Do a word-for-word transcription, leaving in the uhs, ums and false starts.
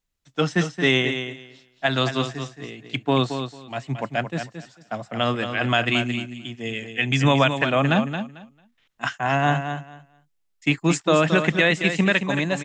Dos, este, a los dos este, equipos más importantes, estamos hablando de Real Madrid y del mismo Barcelona. Ajá. Sí, justo, es lo que te iba a decir. ¿Sí me recomiendas